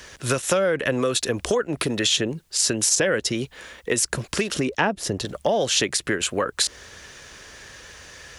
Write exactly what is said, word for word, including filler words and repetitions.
The third and most important condition, sincerity, is completely absent in all Shakespeare's works.